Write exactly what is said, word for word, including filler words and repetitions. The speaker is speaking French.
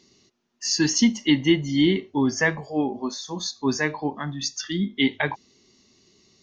Ce site est dédié aux agro-ressources, aux agro-industries et agro-tourisme.